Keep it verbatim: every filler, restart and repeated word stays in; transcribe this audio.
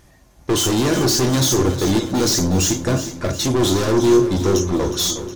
Poseía reseñas sobre películas y música, archivos de audio y dos blogs.